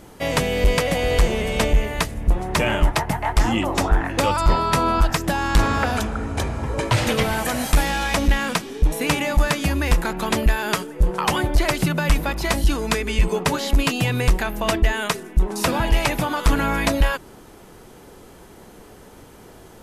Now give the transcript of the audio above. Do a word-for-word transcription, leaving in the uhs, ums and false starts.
down T H dot com. You are on fire right now. See the way you make her come down. I won't chase you, but if I chase you, maybe you go push me and make her fall down. So I dare for my corner right now.